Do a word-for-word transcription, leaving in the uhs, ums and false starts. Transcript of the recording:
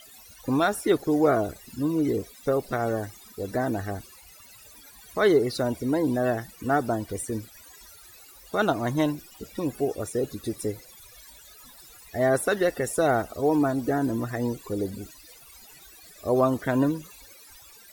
Kumasi ekurow a no mu yɛ fɛw paara wɔ Ghana ha. Hɔ yɛ esuantema nyinara n'aban kɛse mu. Hɔ na ɔhen otumfo ɔsɛe tutute. Ayasabea kɛse a ɔwɔ man Ghana mu han Kolebu. Ɔwɔ nkranam.